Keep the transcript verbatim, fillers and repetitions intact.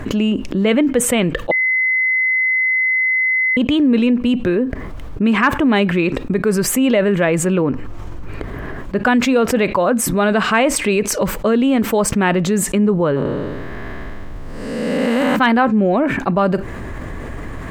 eleven percent or eighteen million people may have to migrate because of sea level rise alone. The country also records one of the highest rates of early and forced marriages in the world. Find out more about the